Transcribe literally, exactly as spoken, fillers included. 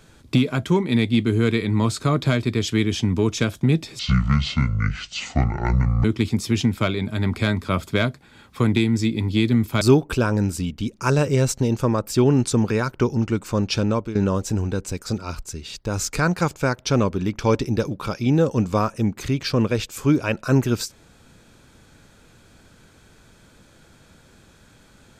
Die Atomenergiebehörde in Moskau teilte der schwedischen Botschaft mit, sie wisse nichts von einem möglichen Zwischenfall in einem Kernkraftwerk, von dem sie in jedem Fall... So klangen sie, die allerersten Informationen zum Reaktorunglück von Tschernobyl neunzehnhundertsechsundachtzig. Das Kernkraftwerk Tschernobyl liegt heute in der Ukraine und war im Krieg schon recht früh ein Angriffs...